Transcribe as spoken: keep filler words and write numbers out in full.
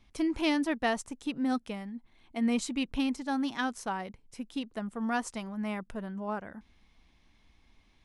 Tin pans are best to keep milk in, and they should be painted on the outside to keep them from rusting when they are put in water.